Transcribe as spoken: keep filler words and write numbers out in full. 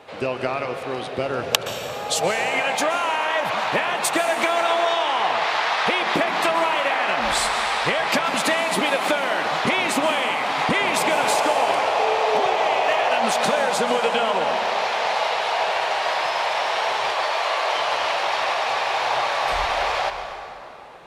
Delgado throws better. Swing and a drive. That's going to go to Wall. He picked the right Adams. Here comes Dansby to third. He's Wade. He's going to score. Wade Adams clears him with a double.